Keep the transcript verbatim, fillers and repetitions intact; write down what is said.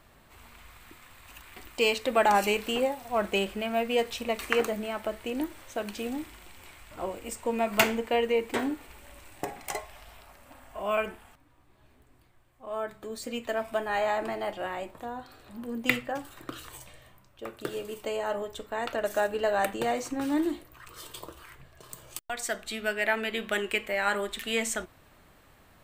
Test बढ़ा देती है और देखने में भी अच्छी लगती है धनिया पत्ती ना सब्जी में। और इसको मैं बंद कर देती हूँ और और दूसरी तरफ बनाया है मैंने रायता बूंदी का, जो कि ये भी तैयार हो चुका है। तड़का भी लगा दिया है इसमें मैंने और सब्जी वगैरह मेरी बन के तैयार हो चुकी है। सब